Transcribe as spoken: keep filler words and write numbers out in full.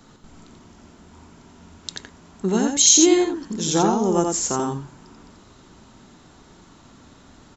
вообще жаловаться